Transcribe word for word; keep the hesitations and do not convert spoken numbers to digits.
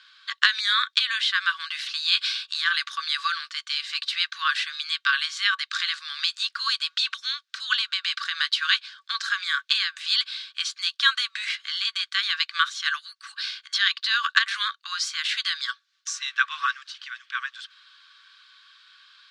Amiens et le chat marron du Flier. Hier, les premiers vols ont été effectués pour acheminer par les airs des prélèvements médicaux et des biberons pour les bébés prématurés entre Amiens et Abbeville. Et ce n'est qu'un début. Les détails avec Martial Roucou, directeur adjoint au C H U d'Amiens. C'est d'abord un outil qui va nous permettre de se